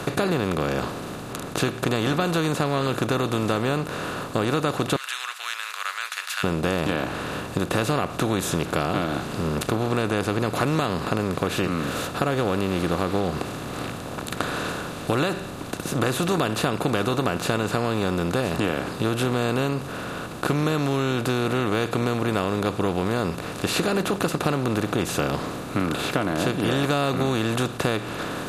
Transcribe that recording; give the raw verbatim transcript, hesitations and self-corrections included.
헷갈리는 거예요. 즉 그냥 일반적인 상황을 그대로 둔다면 어, 이러다 고점증으로 보이는 거라면 괜찮은데 예. 대선 앞두고 있으니까 예. 음, 그 부분에 대해서 그냥 관망하는 것이 음. 하락의 원인이기도 하고, 원래 매수도 많지 않고 매도도 많지 않은 상황이었는데 예. 요즘에는 급매물들을 왜 급매물이 나오는가 물어보면 시간에 쫓겨서 파는 분들이 꽤 있어요. 음, 시간에. 즉 일 가구 음. 일 주택